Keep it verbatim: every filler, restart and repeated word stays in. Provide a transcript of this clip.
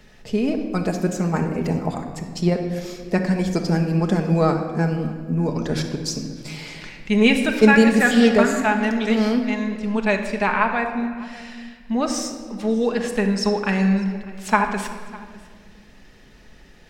Okay, und das wird von meinen Eltern auch akzeptiert. Da kann ich sozusagen die Mutter nur, ähm, nur unterstützen. Die nächste Frage ist Gefühl, ja spannender, nämlich mh. wenn die Mutter jetzt wieder arbeiten muss, wo ist denn so ein zartes